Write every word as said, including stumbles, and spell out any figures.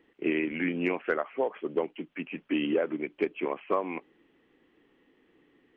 et l'union fait la force. Donc, tout petit pays a donné tête ensemble